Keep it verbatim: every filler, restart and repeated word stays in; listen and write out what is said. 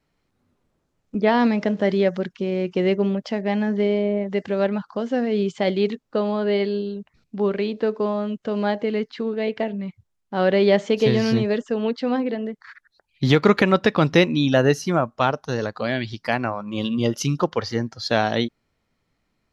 Ya me encantaría porque quedé con muchas ganas de, de probar más cosas y salir como del burrito con tomate, lechuga y carne. Ahora ya sé que hay Sí, un sí, sí. universo mucho más grande. Y yo creo que no te conté ni la décima parte de la comida mexicana, o ni el, ni el cinco por ciento. O sea, hay